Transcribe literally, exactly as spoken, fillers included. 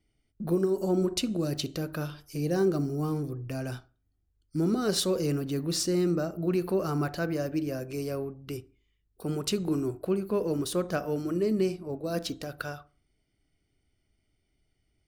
Guno omuti gwa kitaka era nga muwanvu ddala. Mu maaso eno gye gusemba guliko amatabi abiri ageeyawudde. Ku muti guno kuliko omusota omunene ogwa kitaka.